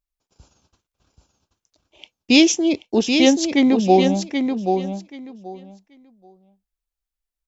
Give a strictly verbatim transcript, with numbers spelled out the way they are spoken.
песни успенской любови